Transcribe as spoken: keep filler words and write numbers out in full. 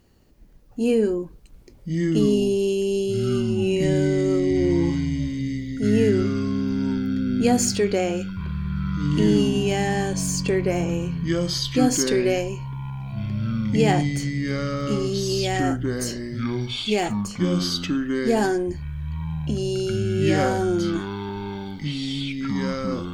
You. You. You. You. Yesterday. Yesterday. Yesterday. Yesterday. Yet. Yet. Yet. Yesterday. Young. Young.